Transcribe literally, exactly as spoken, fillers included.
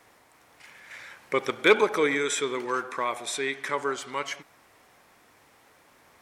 But the biblical use of the word prophecy covers much more.